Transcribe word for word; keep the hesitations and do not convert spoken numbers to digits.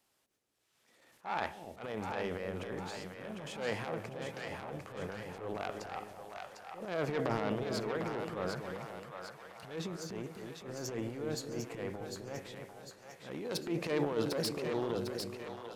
Hi, my name is Dave Andrews. I'm going to show you how to connect a home printer to a laptop. What I have here behind me is a regular printer. As you can see, it has a U S B cable connection. A U S B cable is basically a little